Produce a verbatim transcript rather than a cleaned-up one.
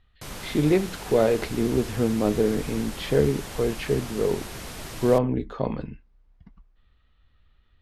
She lived quietly with her mother in Cherry Orchard Road, Bromley Common.